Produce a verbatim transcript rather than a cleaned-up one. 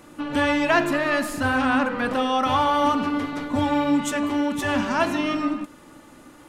غیرت سر بداران کوچه کوچه هزین